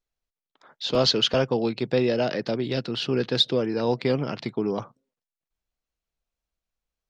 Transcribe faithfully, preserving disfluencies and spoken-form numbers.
Zoaz euskarako Wikipediara eta bilatu zure testuari dagokion artikulua.